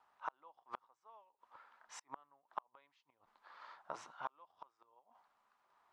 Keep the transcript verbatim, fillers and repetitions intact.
הלוך וחזור סימנו ארבעים שניות. אז הלוך חזור